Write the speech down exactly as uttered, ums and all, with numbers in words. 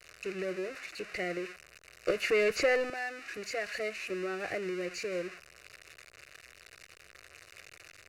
i lobo ci tali ocweyo cal man ocakke i mwaka alip acel